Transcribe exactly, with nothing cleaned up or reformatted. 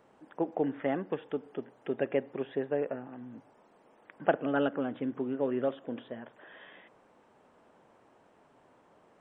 com, com fem doncs, tot, tot, tot aquest procés de, eh, per tal que la gent pugui gaudir dels concerts.